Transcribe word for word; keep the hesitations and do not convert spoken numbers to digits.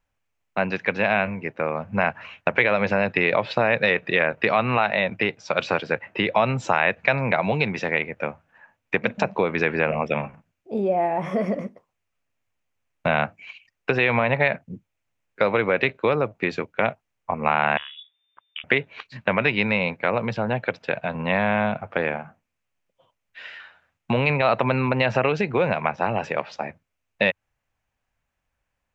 lanjut kerjaan gitu. Nah, tapi kalau misalnya di offsite, eh ya di online, di sorry sorry, sorry di onsite kan nggak mungkin bisa kayak gitu. Dipecat gue bisa-bisa langsung. Iya. Nah, terus ya makanya kayak kalau pribadi gue lebih suka online. Tapi namanya gini, kalau misalnya kerjaannya apa ya? Mungkin kalau temen-temennya seru sih gue nggak masalah sih offsite.